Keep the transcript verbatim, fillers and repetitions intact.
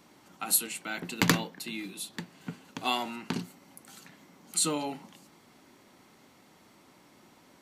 I switched back to the belt to use. Um, so,